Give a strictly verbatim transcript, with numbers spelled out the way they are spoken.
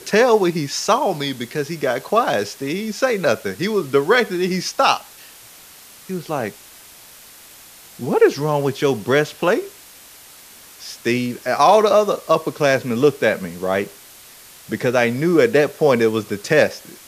tell when he saw me because he got quiet, Steve. He didn't say nothing. He was directed and he stopped. He was like, what is wrong with your breastplate? Steve, and all the other upperclassmen looked at me, right? Because I knew at that point it was the test.